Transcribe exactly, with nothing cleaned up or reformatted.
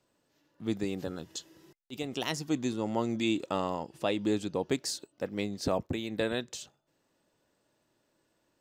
with the internet. You can classify this among the uh, five basic topics. That means uh, pre-internet,